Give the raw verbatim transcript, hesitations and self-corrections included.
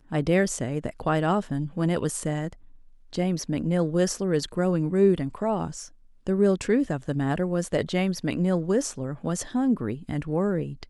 I dare say that quite often, when it was said, "James McNeill Whistler is growing rude and cross," the real truth of the matter was that James McNeill Whistler was hungry and worried.